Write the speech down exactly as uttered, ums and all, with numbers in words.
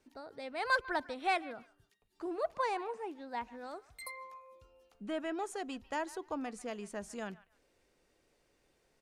Debemos protegerlos. ¿Cómo podemos ayudarlos? Debemos evitar su comercialización.